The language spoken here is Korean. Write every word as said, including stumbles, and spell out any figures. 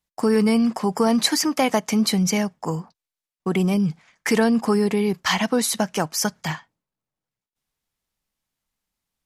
고요는 고고한 초승달 같은 존재였고 우리는 그런 고요를 바라볼 수밖에 없었다.